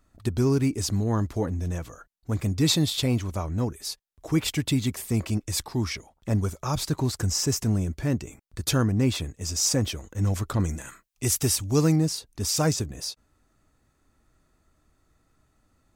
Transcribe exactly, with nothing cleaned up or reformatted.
Debility is more important than ever. When conditions change without notice, quick strategic thinking is crucial. And with obstacles consistently impending, determination is essential in overcoming them. It's this willingness, decisiveness,